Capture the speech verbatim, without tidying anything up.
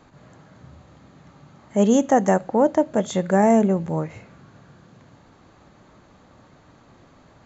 рита дакота поджигая любовь